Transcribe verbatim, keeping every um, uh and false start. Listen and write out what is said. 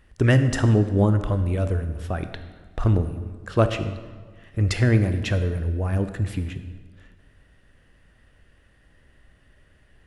The men tumbled one upon the other in the fight, pummeling, clutching, and tearing at each other in a wild confusion.